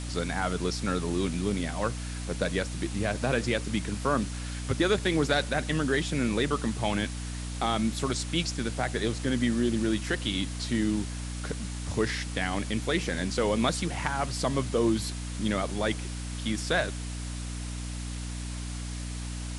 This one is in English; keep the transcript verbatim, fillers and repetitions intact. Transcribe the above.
an avid listener of the Loonie Hour, but that has to be yeah, that has yet to be confirmed. But the other thing was that that immigration and labor component um, sort of speaks to the fact that it was going to be really, really tricky to push down inflation. And so unless you have some of those, you know, like Keith said,